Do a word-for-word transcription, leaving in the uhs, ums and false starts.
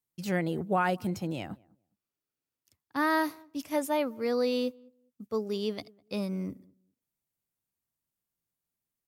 journey? Why continue? Uh, because I really believe in